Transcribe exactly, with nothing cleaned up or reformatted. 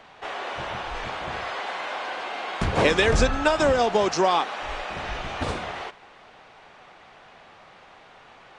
And there's another elbow drop.